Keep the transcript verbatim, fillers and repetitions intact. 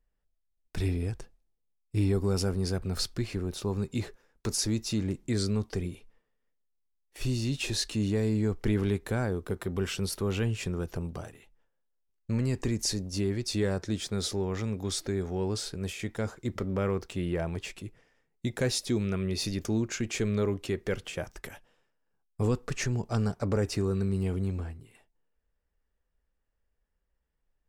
«Привет». Ее глаза внезапно вспыхивают, словно их подсветили изнутри. Физически я ее привлекаю, как и большинство женщин в этом баре. Мне тридцать девять, я отлично сложен, густые волосы, на щеках и подбородке ямочки, и костюм на мне сидит лучше, чем на руке перчатка. Вот почему она обратила на меня внимание.